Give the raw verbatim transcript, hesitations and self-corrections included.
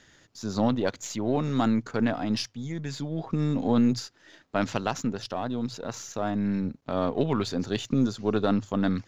Saison die Aktion, man könne ein Spiel besuchen und beim Verlassen des Stadions erst seinen äh, Obolus entrichten. Das wurde dann von einem